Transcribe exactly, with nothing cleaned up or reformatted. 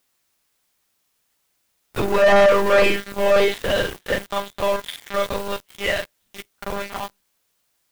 Well-raised voices and some sort of struggle with the accent going on.